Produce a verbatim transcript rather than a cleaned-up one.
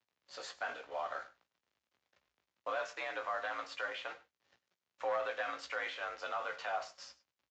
suspended water. Well, that's the end of our demonstration. For other demonstrations and other tests,